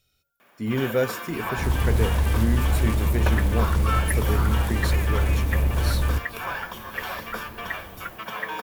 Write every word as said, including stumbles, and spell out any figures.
The university official credit moved to Division One for the increase of watch hours.